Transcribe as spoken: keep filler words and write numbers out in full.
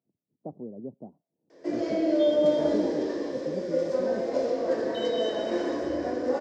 Está fuera, ya está. Ya está.